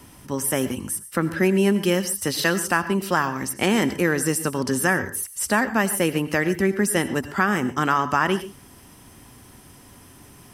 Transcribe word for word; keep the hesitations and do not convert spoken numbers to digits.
savings. From premium gifts to show-stopping flowers and irresistible desserts, start by saving thirty-three percent with Prime on all body